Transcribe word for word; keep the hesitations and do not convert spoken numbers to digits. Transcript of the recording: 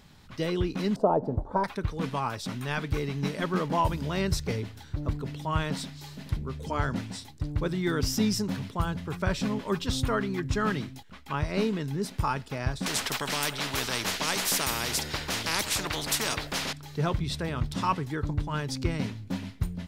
Daily insights and practical advice on navigating the ever-evolving landscape of compliance requirements. Whether you're a seasoned compliance professional or just starting your journey, my aim in this podcast is to provide you with a bite-sized, actionable tip to help you stay on top of your compliance game.